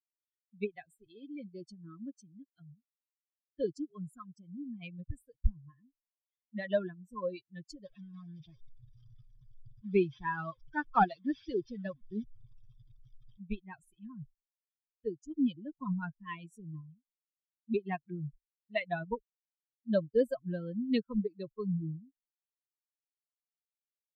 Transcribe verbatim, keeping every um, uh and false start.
Vị đạo sĩ liền đưa cho nó một chén nước ấm. Tử Trúc uống xong chén nước này mới thật sự thỏa mãn. Đã lâu lắm rồi nó chưa được ăn ngon như vậy. Vì sao các con lại ngất xỉu trên đồng tuyết? Vị đạo sĩ hỏi. Tử Trúc nhìn lướt qua hoa khai rồi nói. Bị lạc đường, lại đói bụng. Đồng tuyết rộng lớn nên không định được phương hướng.